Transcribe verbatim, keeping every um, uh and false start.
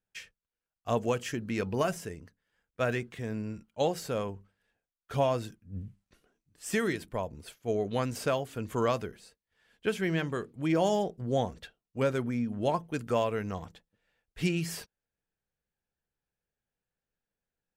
of what should be a blessing, but it can also cause serious problems for oneself and for others. Just remember, we all want, whether we walk with God or not, peace,